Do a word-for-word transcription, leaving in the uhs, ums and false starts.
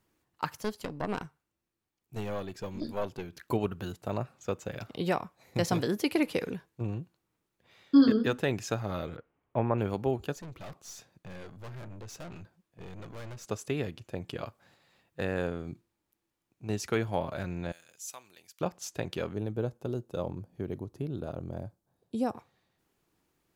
aktivt jobbar med. Ni har liksom mm. valt ut godbitarna, så att säga. Ja, det som vi tycker är kul. Mm. Mm. Jag, jag tänker så här, om man nu har bokat sin plats, eh, vad händer sen? Eh, vad är nästa steg, tänker jag? Eh, ni ska ju ha en eh, samlingsplats, tänker jag. Vill ni berätta lite om hur det går till där med... Ja.